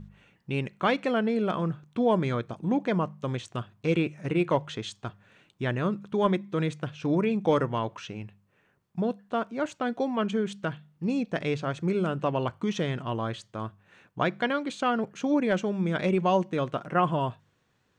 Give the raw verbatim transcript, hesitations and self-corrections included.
niin kaikilla niillä on tuomioita lukemattomista eri rikoksista, ja ne on tuomittu niistä suuriin korvauksiin. Mutta jostain kumman syystä niitä ei saisi millään tavalla kyseenalaistaa, vaikka ne onkin saanut suuria summia eri valtiolta rahaa